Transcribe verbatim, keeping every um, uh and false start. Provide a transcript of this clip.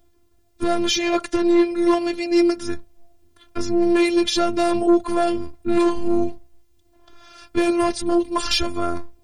והאנשים הקטנים לא מבינים את זה. אז ממילא כשאדם הוא כבר לא הוא, ואין לו עצמאות מחשבה,